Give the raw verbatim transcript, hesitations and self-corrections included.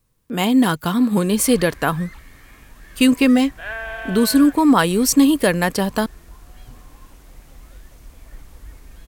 میں ناکام ہونے سے ڈرتا ہوں کیونکہ میں دوسروں کو مایوس نہیں کرنا چاہتا۔